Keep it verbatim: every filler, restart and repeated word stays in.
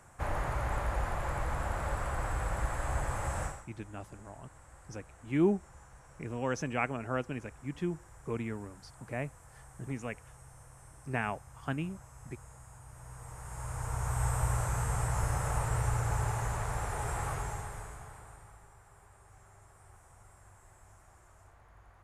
He did nothing wrong. He's like, you, Laura San Giacomo and her husband, he's like, you two, go to your rooms, okay? And he's like, now, honey, be-